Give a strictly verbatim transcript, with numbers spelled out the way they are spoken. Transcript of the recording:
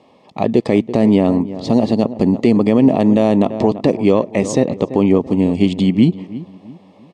ada kaitan yang sangat-sangat penting. Bagaimana anda nak protect your asset ataupun your punya H D B.